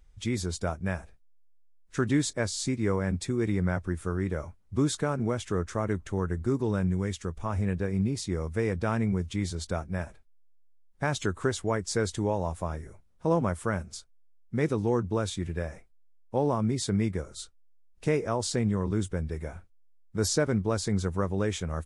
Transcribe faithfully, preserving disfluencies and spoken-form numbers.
Jesus dot net. Traduce este sitio en tu idioma preferido, busca nuestro traductor de Google en nuestra página de inicio via dining with Jesus dot net. Pastor Chris White says to all of you, hello my friends. May the Lord bless you today. Hola mis amigos. Que el Señor los bendiga. The seven blessings of Revelation are